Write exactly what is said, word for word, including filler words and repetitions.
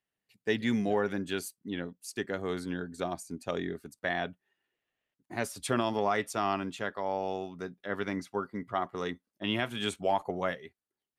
They do more than just, you know, stick a hose in your exhaust and tell you if it's bad. It has to turn all the lights on and check all that everything's working properly. And you have to just walk away.